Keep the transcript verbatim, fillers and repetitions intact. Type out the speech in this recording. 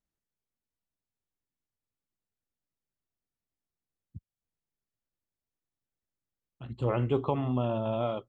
انتوا عندكم آه،